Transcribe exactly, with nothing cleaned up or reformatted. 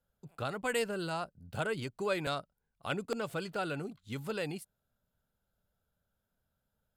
కనపడేదల్లా ధర ఎక్కువైనా అనుకున్న ఫలితాలను ఇవ్వలేని